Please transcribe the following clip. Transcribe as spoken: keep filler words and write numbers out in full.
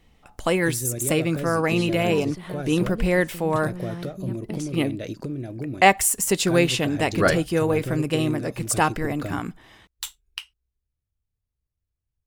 players saving for a rainy day and being prepared for, you know, X situation that could right. take you away from the game or that could stop your income.